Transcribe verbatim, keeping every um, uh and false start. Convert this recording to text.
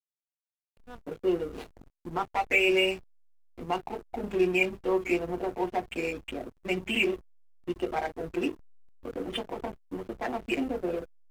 más papeles, más cumplimiento que no es otra cosa que, que mentir y que para cumplir, porque muchas cosas no se están haciendo, pero